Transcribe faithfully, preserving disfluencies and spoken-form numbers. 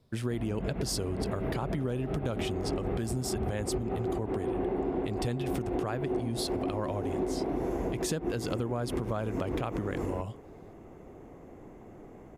Radio episodes are copyrighted productions of Business Advancement Incorporated, intended for the private use of our audience, except as otherwise provided by copyright law.